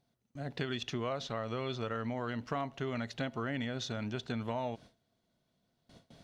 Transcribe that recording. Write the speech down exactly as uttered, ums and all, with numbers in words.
Activities to us are those that are more impromptu and extemporaneous and just involve